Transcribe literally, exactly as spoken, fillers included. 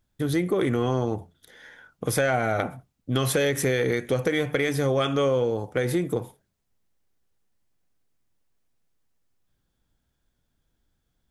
cinco y no, o sea, no sé, se- ¿tú has tenido experiencia jugando Play cinco?